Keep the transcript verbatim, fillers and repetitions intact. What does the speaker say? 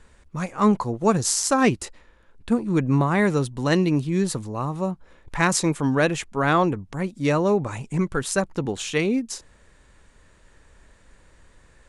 My uncle, what a sight! Don't you admire those blending hues of lava, passing from reddish-brown to bright yellow by imperceptible shades?